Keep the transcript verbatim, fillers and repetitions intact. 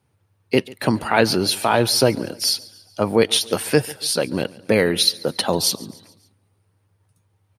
It comprises five segments, of which the fifth segment bears the telson.